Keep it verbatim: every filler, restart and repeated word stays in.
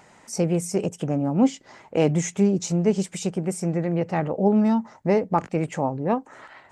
seviyesi etkileniyormuş. E, düştüğü için de hiçbir şekilde sindirim yeterli olmuyor ve bakteri çoğalıyor.